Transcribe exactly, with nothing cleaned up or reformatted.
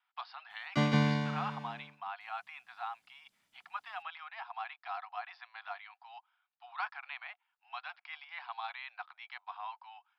پسند ہے کہ جس طرح ہماری مالیاتی انتظام کی حکمت عملیوں نے ہماری کاروباری ذمہ داریوں کو پورا کرنے میں مدد کے لیے ہمارے نقدی کے بہاؤ کو